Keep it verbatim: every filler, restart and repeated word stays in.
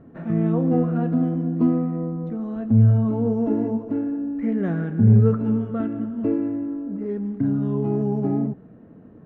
héo hắt cho nhau, thế là nước mắt đêm thâu.